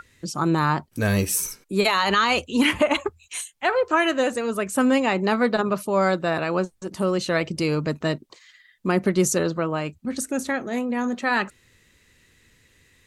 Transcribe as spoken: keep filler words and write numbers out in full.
on that. Nice. Yeah. And I, you know, every, every part of this, it was like something I'd never done before that I wasn't totally sure I could do, but that my producers were like, we're just going to start laying down the tracks.